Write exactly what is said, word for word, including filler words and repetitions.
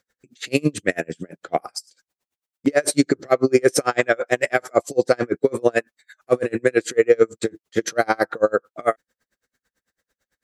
change management costs. Yes, you could probably assign a, an F, a full-time equivalent of an administrative to, to track or, or